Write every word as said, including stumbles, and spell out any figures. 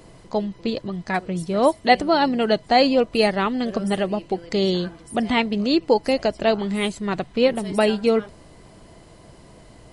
công việc bằng cảประโยคได้ตัวอเมโนดัตเตยลเปียร้ำหนึ่งกำเนิดระบบปุกเกบรรทายปีนี้ปุกเกก็เติมบางไฮสมาร์ทเพียดับใบยล